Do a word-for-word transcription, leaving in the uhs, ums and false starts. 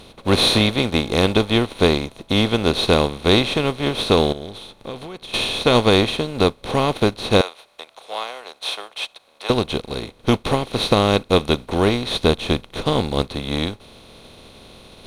receiving the end of your faith, even the salvation of your souls, of which salvation the prophets have inquired and searched diligently, who prophesied of the grace that should come unto you,